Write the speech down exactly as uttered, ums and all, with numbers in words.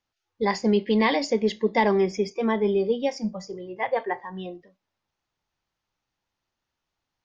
Las semifinales se disputaron en sistema de liguilla sin posibilidad de aplazamiento.